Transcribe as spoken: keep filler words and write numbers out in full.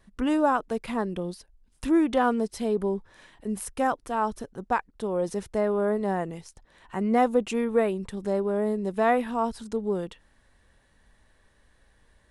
blew out the candles, threw down the table, and skelped out at the back door as if they were in earnest, and never drew rein till they were in the very heart of the wood.